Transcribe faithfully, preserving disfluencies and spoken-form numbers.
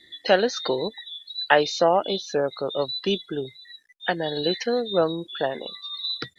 Telescope, I saw a circle of deep blue and a little round planet.